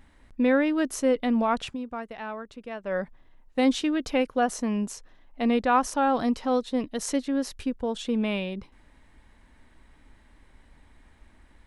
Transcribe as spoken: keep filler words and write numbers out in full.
Mary would sit and watch me by the hour together. Then she would take lessons, and a docile, intelligent, assiduous pupil she made.